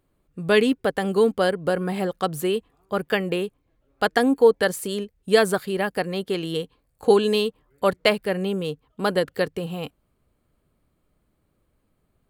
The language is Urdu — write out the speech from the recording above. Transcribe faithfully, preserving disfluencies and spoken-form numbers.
بڑی پتنگوں پر برمحل قبضے اور کنڈے پتنگ کو ترسیل یا ذخیرہ کرنے کے لیے کھولنے اور تہہ کرنے میں مدد کرتے ہیں ۔